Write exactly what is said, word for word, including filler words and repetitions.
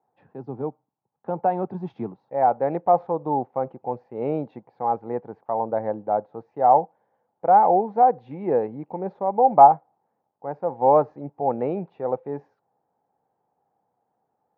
resolveu cantar em outros estilos. É, a Dani passou do funk consciente, que são as letras que falam da realidade social, para ousadia e começou a bombar. Com essa voz imponente, ela fez